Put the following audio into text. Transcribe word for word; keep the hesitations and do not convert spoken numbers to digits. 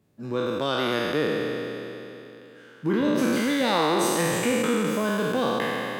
where the body had been. We looked for three hours and still couldn't find the bug.